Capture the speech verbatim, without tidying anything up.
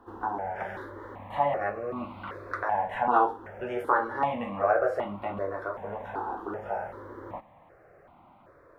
ถ้าอย่างนั้นทางเรารีฟันให้ หนึ่งร้อยเปอร์เซ็นต์ เต็มเลยนะครับคุณลูกค้าคุณลูกค้า